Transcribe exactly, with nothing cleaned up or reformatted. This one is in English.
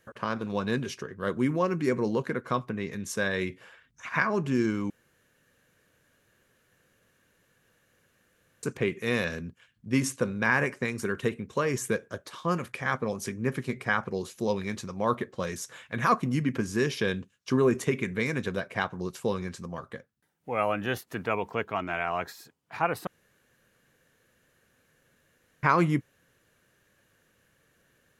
time in one industry, right? We want to be able to look at a company and say, how do participate in these thematic things that are taking place, that a ton of capital and significant capital is flowing into the marketplace, and how can you be positioned to really take advantage of that capital that's flowing into the market? Well, and just to double click on that, Alex, how does how you